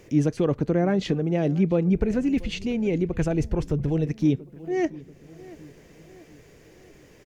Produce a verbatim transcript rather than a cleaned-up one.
из актеров, которые раньше на меня либо не производили впечатление, либо казались просто довольно-таки... Э,